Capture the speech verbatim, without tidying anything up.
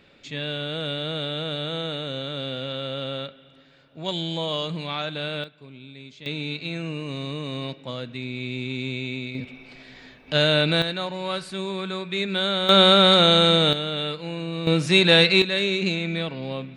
شاء والله على كل شيء قدير. آمن الرسول بما أنزل إليه من ربه